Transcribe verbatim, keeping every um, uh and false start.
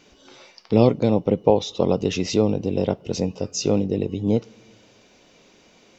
L'organo preposto alla decisione delle rappresentazioni delle vignette